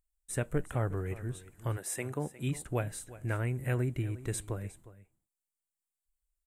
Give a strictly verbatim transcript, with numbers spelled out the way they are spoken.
Separate carburetors on a single east-west nine L E D display.